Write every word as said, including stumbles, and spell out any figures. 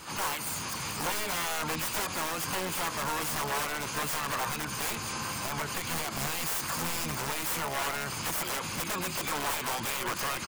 Nice. Then uh, we just took the hose, closed off the hose for water that goes down about one hundred feet, and we're picking up nice, clean glacier water. We've been leaking a line all day. We're trying to